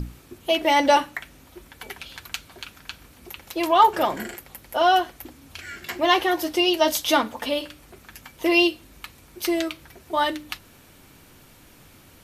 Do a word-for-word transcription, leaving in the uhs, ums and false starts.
Hey, Panda. You're welcome. Uh, when I count to three, let's jump, okay? Three, two, one.